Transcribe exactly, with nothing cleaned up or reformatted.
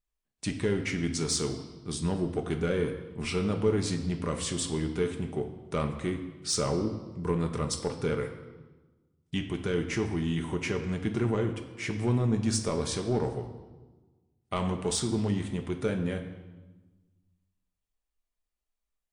Тікаючи від зе се у, знову покидає вже на березі Дніпра всю свою техніку, танки, САУ, бронетранспортери. І питаю, чого її хоча б не підривають, щоб вона не дісталася ворогу. А ми посилимо їхнє питання,